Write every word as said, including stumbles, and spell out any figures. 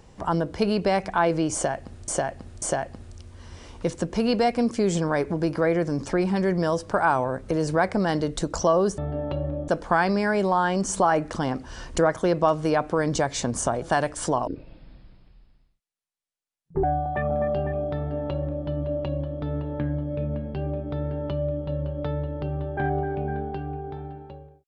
on the piggyback I V set, set, set. If the piggyback infusion rate will be greater than three hundred mils per hour, it is recommended to close the primary line slide clamp directly above the upper injection site, synthetic flow.